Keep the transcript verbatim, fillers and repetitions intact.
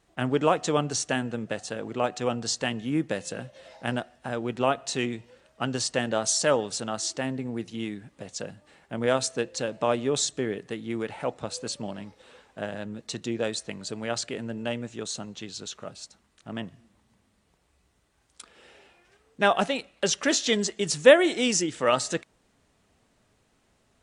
And we'd like to understand them better. We'd like to understand you better. And uh, we'd like to understand ourselves and our standing with you better. And we ask that uh, by your Spirit that you would help us this morning um, to do those things. And we ask it in the name of your Son, Jesus Christ. Amen. Now, I think as Christians, it's very easy for us to